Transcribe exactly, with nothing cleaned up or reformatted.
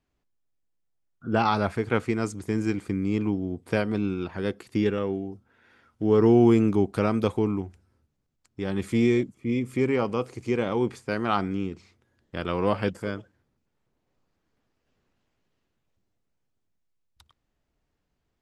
لا على فكرة في ناس بتنزل في النيل وبتعمل حاجات كتيرة و... وروينج والكلام ده كله. يعني في في في رياضات كتيرة قوي بتتعمل على النيل. يعني لو الواحد فاهم.